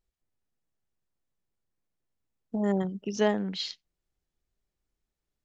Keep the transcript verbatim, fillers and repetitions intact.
He, güzelmiş.